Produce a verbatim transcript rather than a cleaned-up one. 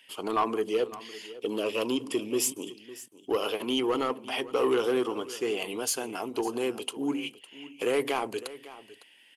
فنان عمرو دياب ان اغانيه بتلمسني واغانيه، وانا بحب قوي الاغاني الرومانسيه. يعني مثلا عنده اغنيه بتقول راجع بت...